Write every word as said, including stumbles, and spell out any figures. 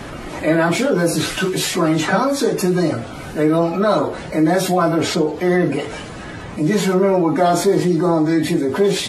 And I'm sure this is a strange concept to them. They don't know. And that's why they're so arrogant. And just remember what God says he's going to do to the Christians.